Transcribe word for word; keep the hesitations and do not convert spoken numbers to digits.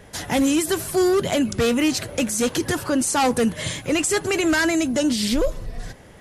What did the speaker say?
And he's the food and beverage executive consultant. En ek sit met die man en ek dink, "Jo,